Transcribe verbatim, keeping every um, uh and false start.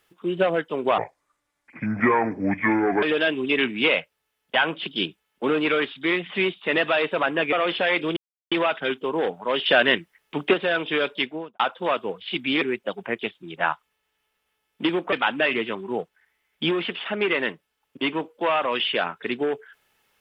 군사 활동과 긴장 고조와 관련한 논의를 위해 양측이 오는 일월 십일 스위스 제네바에서 만나기로 러시아의 논의와 별도로 러시아는 북대서양조약기구 나토와도 십이일로 했다고 밝혔습니다. 미국과 만날 예정으로 이월 십삼일에는 미국과 러시아 그리고